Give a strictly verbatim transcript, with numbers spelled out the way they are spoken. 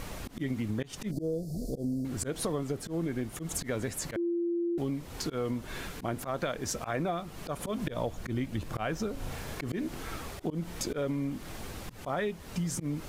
irgendwie mächtige ähm, Selbstorganisation in den fünfziger, sechziger und ähm, mein Vater ist einer davon, der auch gelegentlich Preise gewinnt. Und ähm, bei diesen